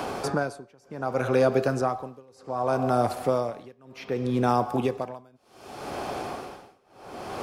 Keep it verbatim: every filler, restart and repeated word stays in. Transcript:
Jsme současně navrhli, aby ten zákon byl schválen v jednom čtení na půdě parlamentu.